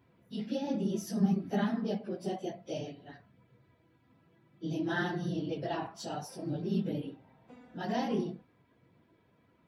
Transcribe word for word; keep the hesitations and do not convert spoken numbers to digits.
I piedi sono entrambi appoggiati a terra. Le mani e le braccia sono liberi, magari